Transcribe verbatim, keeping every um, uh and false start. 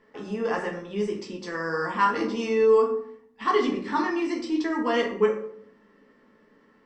You as a music teacher, how did you how did you become a music teacher? What what